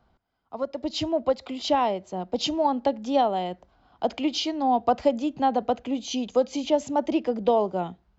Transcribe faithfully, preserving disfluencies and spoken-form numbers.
А вот и почему подключается? Почему он так делает? Отключено. Подходить надо подключить. Вот сейчас смотри, как долго.